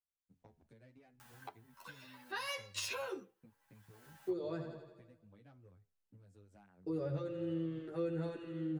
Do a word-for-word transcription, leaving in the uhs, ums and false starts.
Cái này đi ăn với một cái thành phố. Ui rồi. Cái này cũng mấy năm rồi, nhưng mà giờ già. Ui rồi hơn hơn hơn